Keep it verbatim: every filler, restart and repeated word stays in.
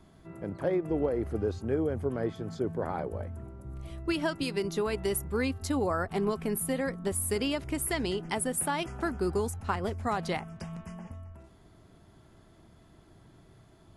and pave the way for this new information superhighway. We hope you've enjoyed this brief tour and will consider the City of Kissimmee as a site for Google's pilot project.